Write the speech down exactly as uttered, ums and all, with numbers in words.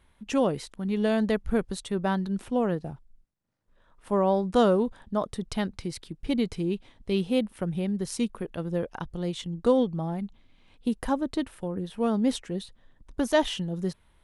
rejoiced when he learned their purpose to abandon Florida. For although, not to tempt his cupidity, they hid from him the secret of their Appalachian gold mine, he coveted for his royal mistress the possession of this